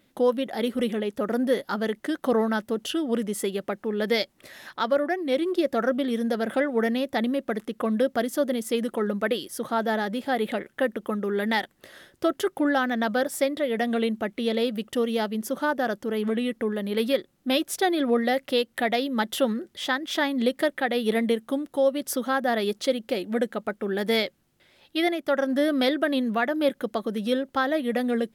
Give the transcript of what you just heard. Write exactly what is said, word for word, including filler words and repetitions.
Covid அறிகுறிகளை தொடர்ந்து அவருக்கு கொரோனா தொற்று உறுதி செய்யப்பட்டுள்ளது. அவருடன் நெருங்கிய தொடர்பில் இருந்தவர்கள் உடனே தனிமைப்படுத்திக் கொண்டு பரிசோதனை செய்து கொள்ளும்படி சுகாதார அதிகாரிகள் கேட்டுக் கொண்டுள்ளனர். தொற்றுக்குள்ளான நபர் சென்ற இடங்களின் பட்டியலை விக்டோரியாவின் சுகாதாரத்துறை வெளியிட்டுள்ள நிலையில் மெய்ட்ஸ்டனில் உள்ள கேக் கடை மற்றும் சன்ஷைன் லிக்கர் கடை இரண்டிற்கும் கோவிட் சுகாதார எச்சரிக்கை விடுக்கப்பட்டுள்ளது. இதனைத் தொடர்ந்து மெல்பர்னின் வடமேற்கு பகுதியில் பல இடங்களுக்கு